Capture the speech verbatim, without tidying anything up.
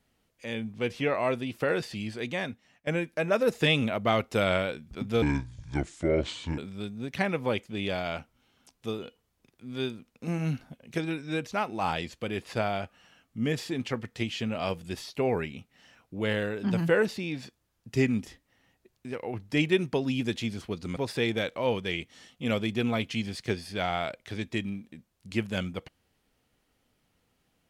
and but here are the Pharisees again. And a, another thing about uh, the the, the false the, the kind of like the uh, the the because mm, it's not lies, but it's a misinterpretation of the story where mm-hmm. the Pharisees didn't. They didn't believe that Jesus was the Messiah. People say that, oh, they, you know, they didn't like Jesus because uh, because it didn't give them the